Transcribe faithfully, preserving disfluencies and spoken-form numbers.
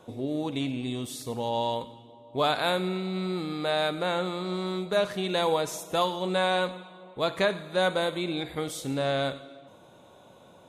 لليسرى وأما من بخل واستغنى وكذب بالحسنى